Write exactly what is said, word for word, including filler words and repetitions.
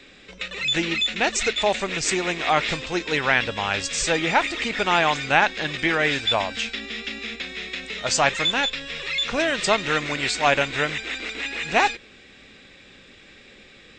The Mets that fall from the ceiling are completely randomized, so you have to keep an eye on that and be ready to dodge. Aside from that, clearance under him when you slide under him, that